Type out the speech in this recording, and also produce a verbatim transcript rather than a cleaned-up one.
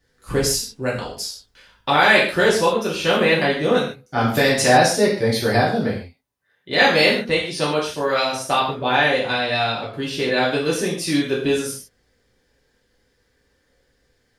Chris Reynolds. All right, Chris, welcome to the show, man. How you doing? I'm fantastic. Thanks for having me. Yeah, man. Thank you so much for uh, stopping by. I uh, appreciate it. I've been listening to the business